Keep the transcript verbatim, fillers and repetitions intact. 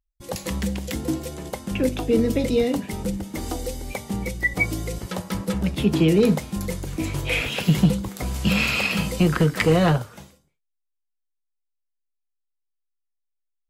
Do you want to be in the video? What you doing? You're a good girl.